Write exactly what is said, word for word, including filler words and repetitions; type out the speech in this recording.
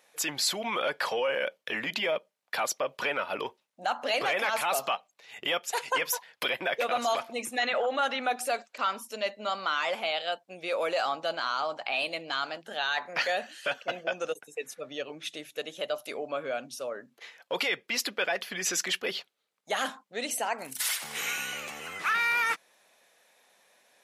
Jetzt im Zoom-Call Lydia Kaspar Brenner, hallo. Na, Brenner, Brenner Kasper. Kasper. Ich hab's, ich hab's Brenner Kasper. Ja, aber macht nichts. Meine Oma hat immer gesagt, kannst du nicht normal heiraten, wie alle anderen auch und einen Namen tragen, gell? Kein Wunder, dass das jetzt Verwirrung stiftet. Ich hätte auf die Oma hören sollen. Okay, bist du bereit für dieses Gespräch? Ja, würde ich sagen.